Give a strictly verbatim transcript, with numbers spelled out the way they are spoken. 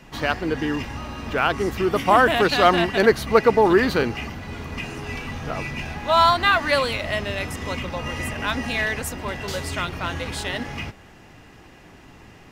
Happened to be jogging through the park for some inexplicable reason. So. Well, not really an inexplicable reason. I'm here to support the Livestrong Foundation.